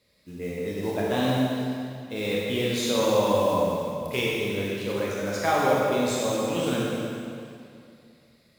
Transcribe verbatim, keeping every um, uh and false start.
El de, el de Bocatán, eh, pienso que lo eligió Bryce Dallas Howard, pienso incluso en el